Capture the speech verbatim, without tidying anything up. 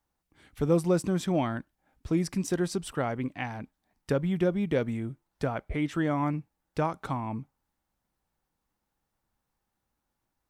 For those listeners who aren't, please consider subscribing at www.patreon.com